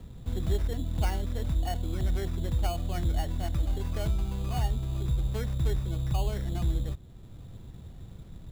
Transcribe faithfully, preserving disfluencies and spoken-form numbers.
physician, scientist at the University of California at San Francisco, and is the first person of color and known as